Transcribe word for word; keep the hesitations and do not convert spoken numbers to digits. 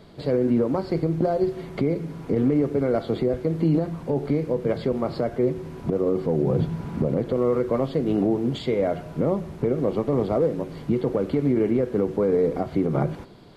Se ha vendido más ejemplares que El medio pelo en la sociedad argentina o que Operación Masacre de Rodolfo Walsh. Bueno, esto no lo reconoce ningún share, ¿no? Pero nosotros lo sabemos y esto cualquier librería te lo puede afirmar.